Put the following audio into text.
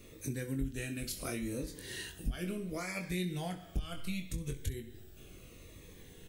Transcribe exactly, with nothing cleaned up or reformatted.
and they're going to be there next five years. Why don't? Why are they not party to the trade?